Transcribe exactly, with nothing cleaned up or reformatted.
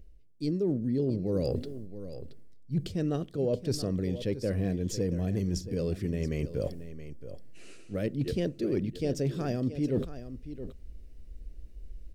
In the real world, world, you cannot go you up to somebody and shake their hand and say, my name is Bill if your name ain't Bill. Right? You yep. can't do it. You can't say, hi, I'm Peter. Hi, I'm Peter.